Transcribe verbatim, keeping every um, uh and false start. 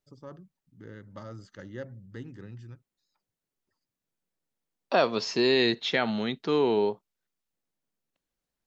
sabe? É, básica. E é bem grande, né? É, você tinha muito.